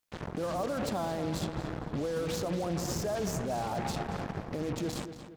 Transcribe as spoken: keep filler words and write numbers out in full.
There are other times where someone says that, and it just